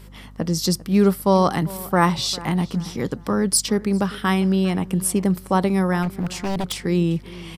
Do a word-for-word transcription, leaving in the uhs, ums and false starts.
that is just beautiful and fresh, and I can hear the birds chirping behind me, and I can see them fluttering around from tree to tree.